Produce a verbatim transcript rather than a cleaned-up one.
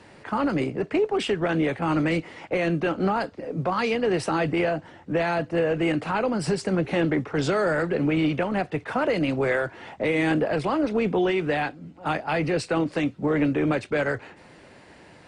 Economy. The people should run the economy and not buy into this idea that uh, the entitlement system can be preserved and we don't have to cut anywhere. And as long as we believe that, I, I just don't think we're going to do much better.